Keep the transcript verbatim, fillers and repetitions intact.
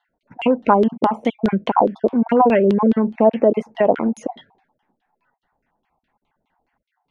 Al il passa in vantaggio, ma la Raymond non perde le speranze.